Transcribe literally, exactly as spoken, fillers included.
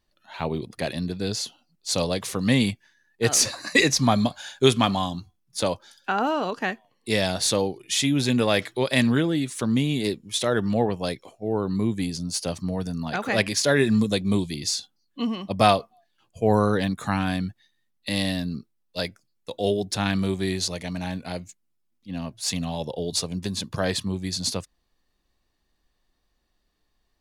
how we got into this. So like for me, it's oh. it's my it was my mom. So oh okay yeah. So she was into like well, and really for me it started more with like horror movies and stuff more than like okay. like it started in like movies mm-hmm. about horror and crime and like the old time movies. Like I mean I, I've you know seen all the old stuff and Vincent Price movies and stuff.